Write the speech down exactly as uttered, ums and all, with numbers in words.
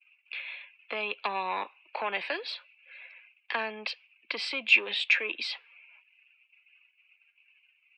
They are conifers and deciduous trees.